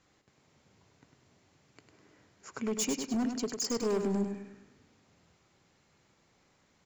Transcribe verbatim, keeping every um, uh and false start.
включить мультик царевны